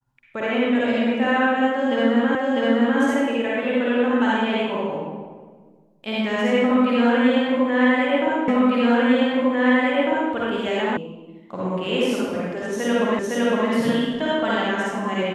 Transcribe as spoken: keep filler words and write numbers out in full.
Por ejemplo, él me estaba hablando de una, de una masa que creo que yo coloco panela de coco. Entonces, como que no relleno con una arepa, como que no relleno con una arepa, porque ya la como que eso, pues entonces se lo come, se lo come solito con la masa con arepa.